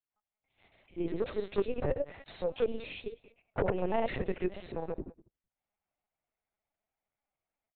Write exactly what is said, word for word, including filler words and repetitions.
Les autres équipes sont qualifiées pour les matchs de classement.